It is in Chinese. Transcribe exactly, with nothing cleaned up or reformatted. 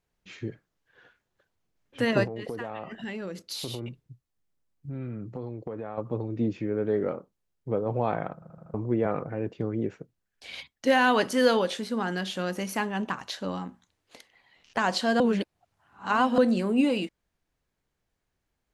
去，就对，不同我觉得国家、厦门人很有趣。不同嗯不同国家、不同地区的这个文化呀，很不一样的，还是挺有意思的。对啊，我记得我出去玩的时候，在香港打车，打车的路上啊，或者你用粤语